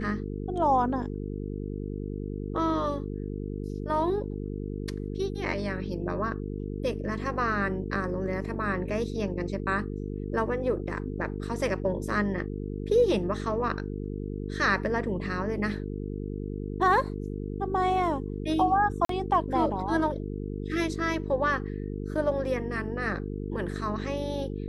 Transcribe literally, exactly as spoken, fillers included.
คะ มันร้อนอ่ะ เออแล้วพี่อะอยากเห็นแบบว่าเด็กรัฐบาลอ่าโรงเรียนรัฐบาลใกล้เคียงกันใช่ปะแล้ววันหยุดอะแบบเขาใส่กระโปรงสั้นอะพี่เห็นว่าเขาอะขาเป็นรอยถุงเท้าเลยนะฮะทำไมอ่ะจริงเพราะว่าเขายืนตากแดคือดเหรอคือโรงใช่ใช่เพราะว่าคือโรงเรียนนั้นน่ะเหมือนเขาให้